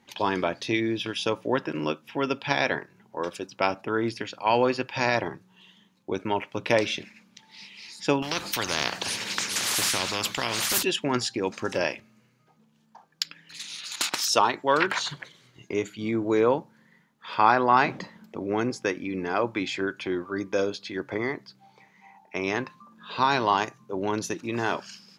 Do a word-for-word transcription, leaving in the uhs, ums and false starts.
multiplying by twos or so forth, and look for the pattern. Or if it's by threes, there's always a pattern with multiplication. So look for that to solve those problems, but just one skill per day. Sight words, if you will, highlight the ones that you know. Be sure to read those to your parents, and highlight the ones that you know.